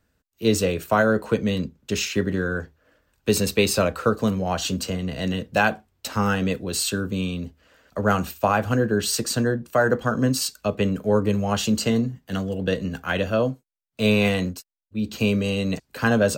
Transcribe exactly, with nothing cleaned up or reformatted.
is a fire equipment distributor business based out of Kirkland, Washington. And at that time, it was serving around five hundred or six hundred fire departments up in Oregon, Washington, and a little bit in Idaho. And we came in kind of as